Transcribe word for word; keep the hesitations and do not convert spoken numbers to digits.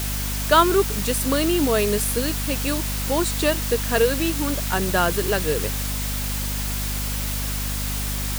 کمرُک جسمٲنی معائنہٕ سۭتۍ ہیٚکِو پوسچر تہٕ خرٲبی ہُنٛد اندازٕ لگٲوِتھ۔